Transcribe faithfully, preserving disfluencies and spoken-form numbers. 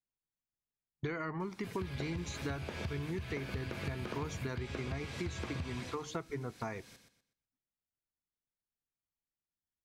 There are multiple genes that, when mutated, can cause the retinitis pigmentosa phenotype.